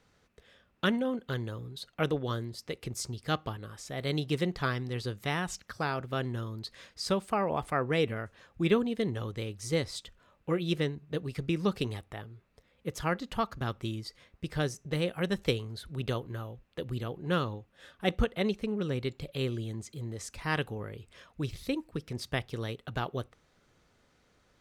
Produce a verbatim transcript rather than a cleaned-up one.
Unknown unknowns are the ones that can sneak up on us. At any given time, there's a vast cloud of unknowns so far off our radar we don't even know they exist, or even that we could be looking at them. It's hard to talk about these because they are the things we don't know that we don't know. I'd put anything related to aliens in this category. We think we can speculate about what